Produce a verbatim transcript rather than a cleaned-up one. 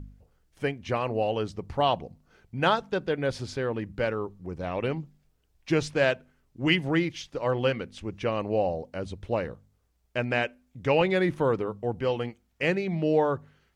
think John Wall is the problem. Not that they're necessarily better without him, just that we've reached our limits with John Wall as a player, and that going any further or building any more